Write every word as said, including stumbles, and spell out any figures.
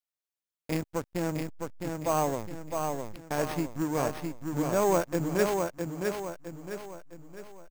and for him and for him follow, follow as he grew up. He grew up. Noah and Noah and Noah and Noah and Noah.